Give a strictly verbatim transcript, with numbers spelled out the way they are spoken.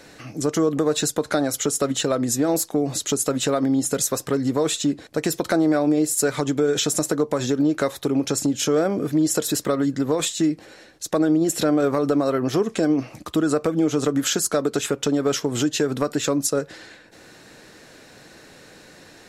Zaczęły odbywać się spotkania z przedstawicielami związku, z przedstawicielami Ministerstwa Sprawiedliwości. Takie spotkanie miało miejsce choćby szesnastego października, w którym uczestniczyłem w Ministerstwie Sprawiedliwości z panem ministrem Waldemarem Żurkiem, który zapewnił, że zrobi wszystko, aby to świadczenie weszło w życie w dwa tysiące